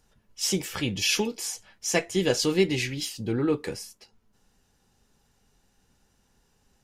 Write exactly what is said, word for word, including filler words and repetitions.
Siegfried Schultz s'active à sauver des Juifs de l'Holocauste.